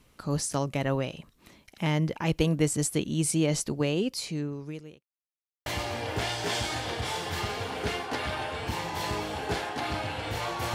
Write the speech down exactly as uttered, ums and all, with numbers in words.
coastal getaway. And I think this is the easiest way to really...